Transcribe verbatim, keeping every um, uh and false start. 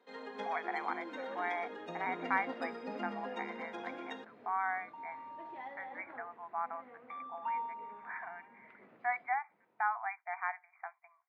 more than I wanted to for it. And I had tried like some alternatives, like shampoo bars and those refillable bottles, but they always explode. So I just felt like there had to be something